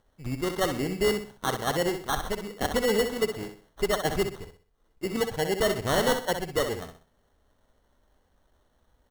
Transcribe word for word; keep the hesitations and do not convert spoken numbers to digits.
ভিতরকার লেনদেন আর বাজারের কাছাকাছি এখনো হয়ে চলেছে, সেটা এফেক্ট। এগুলো ক্ষমতার ভয়ানক একই ব্যবহার।